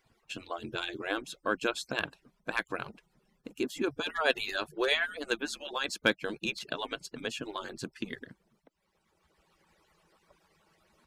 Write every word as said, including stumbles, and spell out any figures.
Line diagrams are just that, background. It gives you a better idea of where in the visible light spectrum each element's emission lines appear.